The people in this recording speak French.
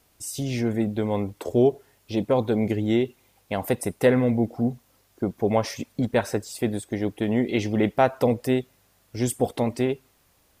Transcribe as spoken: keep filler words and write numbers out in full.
si je vais demander trop, j'ai peur de me griller. Et en fait, c'est tellement beaucoup que pour moi, je suis hyper satisfait de ce que j'ai obtenu. Et je voulais pas tenter juste pour tenter.